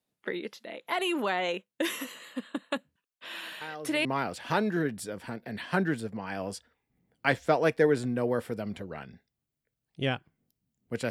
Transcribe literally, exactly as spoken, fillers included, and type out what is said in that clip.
for you today. Anyway. miles today, and miles, hundreds of hun- and hundreds of miles. I felt like there was nowhere for them to run. Yeah. Which I